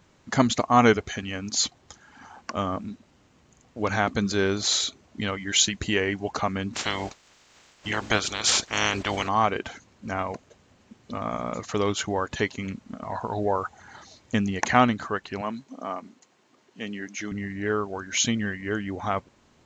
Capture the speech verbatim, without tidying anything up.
comes to audit opinions, um, what happens is, you know, your C P A will come into your business and do an audit. Now, uh, for those who are taking or who are in the accounting curriculum, um, in your junior year or your senior year, you will have